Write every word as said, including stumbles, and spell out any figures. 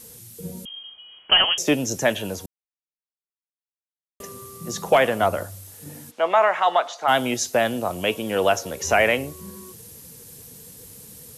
Students' attention is is quite another. No matter how much time you spend on making your lesson exciting,